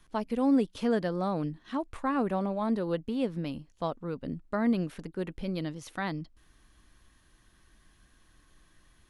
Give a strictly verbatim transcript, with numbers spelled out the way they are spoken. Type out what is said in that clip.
If I could only kill it alone, how proud Onawandah would be of me, thought Reuben, burning for the good opinion of his friend.